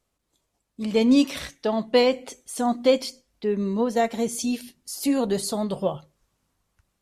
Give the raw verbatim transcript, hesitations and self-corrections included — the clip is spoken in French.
Il dénigre Tempête, s'entête de mots agressifs, sûr de son droit.